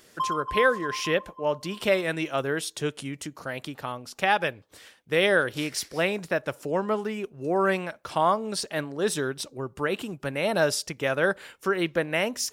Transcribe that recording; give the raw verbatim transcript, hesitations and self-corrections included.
to repair your ship while D K and the others took you to Cranky Kong's cabin. There, he explained that the formerly warring Kongs and lizards were breaking bananas together for a Bananks